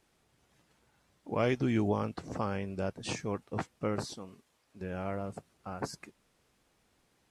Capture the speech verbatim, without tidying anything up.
"Why do you want to find that sort of person?" the Arab asked.